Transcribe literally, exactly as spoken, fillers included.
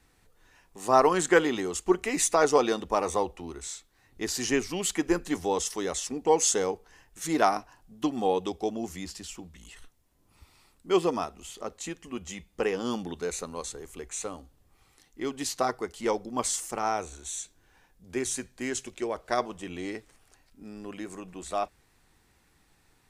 Varões galileus, por que estáis olhando para as alturas? Esse Jesus que dentre vós foi assunto ao céu, virá do modo como o viste subir. Meus amados, a título de preâmbulo dessa nossa reflexão, eu destaco aqui algumas frases desse texto que eu acabo de ler no livro dos Atos.